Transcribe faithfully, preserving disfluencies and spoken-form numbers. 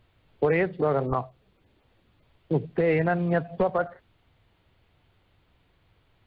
ஒரே ஸ்லோகம் தான். உத்தேனன்யத்வபக்